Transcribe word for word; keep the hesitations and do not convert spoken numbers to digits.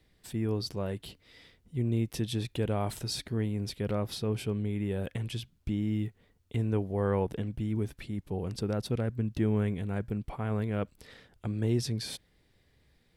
feels like you need to just get off the screens, get off social media, and just be in the world and be with people. And so that's what I've been doing, and I've been piling up amazing st-